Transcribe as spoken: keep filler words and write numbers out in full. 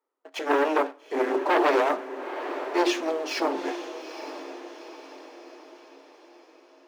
actuel est le coréen Daeshmun Chung.